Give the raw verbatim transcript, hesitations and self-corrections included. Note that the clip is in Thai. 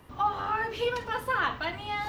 โอ้ยพี่มันประสาทปะเนี่ย